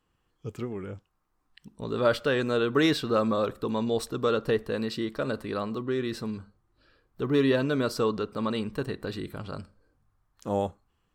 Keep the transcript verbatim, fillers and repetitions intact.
Jag tror det. Och det värsta är ju när det blir så där mörkt och man måste börja titta in i kikaren lite grann. Då blir det som, då blir det ju ännu mer suddigt när man inte tittar i kikaren sen. Ja,